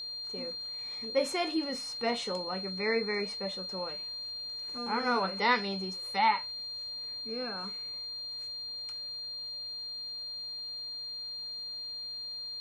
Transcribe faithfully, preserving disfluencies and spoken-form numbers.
too. They said he was special, like a very, very special toy. Oh, I don't really? know what that means. He's fat. Yeah.